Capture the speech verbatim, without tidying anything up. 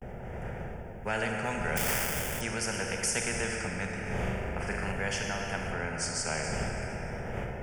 While in Congress, he was on the Executive Committee of the Congressional Temperance Society.